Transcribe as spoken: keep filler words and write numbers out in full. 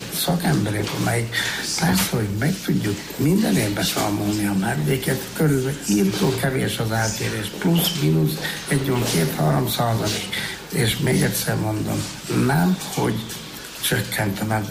Szakemberek, amelyik persze, hogy meg tudjuk minden évben számolni a medvéket, körülbelül írtó kevés az eltérés, plusz-minusz egy olyan két-három százalék. És még egyszer mondom, nem, hogy csökkent a medve.